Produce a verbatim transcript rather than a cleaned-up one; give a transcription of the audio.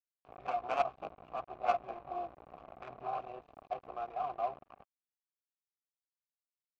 I don't know.